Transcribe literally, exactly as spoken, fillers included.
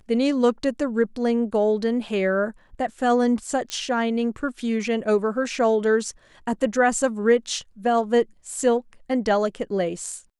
Then he looked at the rippling golden hair that fell in such shining profusion over her shoulders, at the dress of rich velvet, silk, and delicate lace.